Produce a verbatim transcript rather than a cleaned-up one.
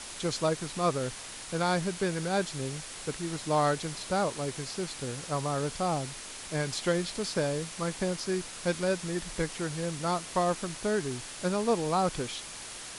just like his mother, and I had been imagining that he was large and stout like his sister, Elmira Todd, and strange to say, my fancy had led me to picture him not far from thirty, and a little loutish.